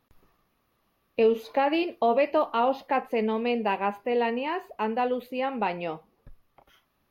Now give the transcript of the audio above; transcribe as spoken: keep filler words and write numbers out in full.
Euskadin hobeto ahoskatzen omen da gaztelaniaz Andaluzian baino.